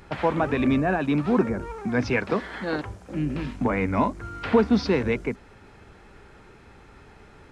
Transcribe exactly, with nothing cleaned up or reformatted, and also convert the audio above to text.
La forma de eliminar al Limburger, ¿no es cierto? Uh, uh-huh. Bueno, pues sucede que...